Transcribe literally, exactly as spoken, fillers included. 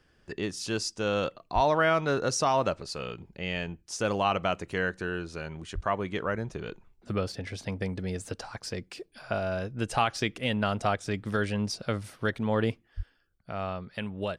It's just uh, all around a, a solid episode, and said a lot about the characters, and we should probably get right into it. The most interesting thing to me is the toxic, uh, the toxic and non-toxic versions of Rick and Morty, um, and what